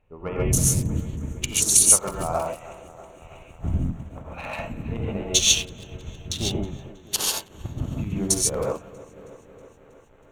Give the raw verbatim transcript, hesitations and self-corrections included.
The race discovered by N H team a few years ago.